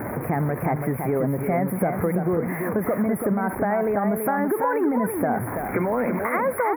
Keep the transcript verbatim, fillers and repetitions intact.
the camera catches you, and the chances are pretty good. We've got Minister Mark Bailey on the phone. Good morning, Minister. Good morning. As of